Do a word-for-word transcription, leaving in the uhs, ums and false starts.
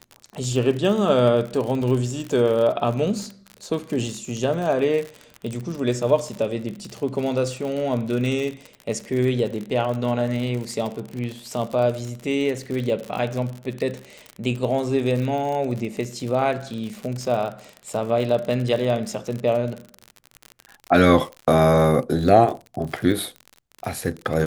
J'irais bien euh, te rendre visite euh, à Mons, sauf que j'y suis jamais allé. Et du coup, je voulais savoir si tu avais des petites recommandations à me donner. Est-ce qu'il y a des périodes dans l'année où c'est un peu plus sympa à visiter? Est-ce qu'il y a par exemple peut-être des grands événements ou des festivals qui font que ça, ça vaille la peine d'y aller à une certaine période? Alors, euh, là, en plus, à cette, péri-